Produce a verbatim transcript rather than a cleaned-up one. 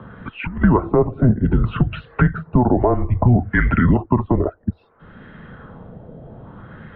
suele basarse en el subtexto romántico entre dos personajes.